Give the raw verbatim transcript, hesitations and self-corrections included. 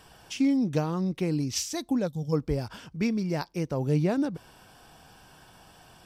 Txingankeli sekulako golpea bi mila eta hogeian